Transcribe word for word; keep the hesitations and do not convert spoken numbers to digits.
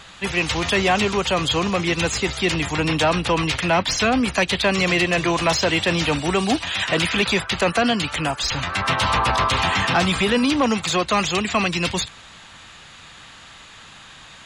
Revenivohitra ihany loatra amin'izao no mamerina tsikelikely ny volana indraminy tao amin'ny CNAPS mitaiky hatrany amerenan'ireo orinasa rehetra n'indrambola moa ny filekevitra tantanan'ny CNAPS. Any ivelany manomboka izao atoandro izao ny famangina